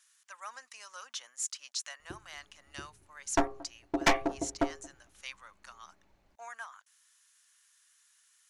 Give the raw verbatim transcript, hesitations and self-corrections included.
The Roman theologians teach that no man can know for a certainty whether he stands in the favor of God or not.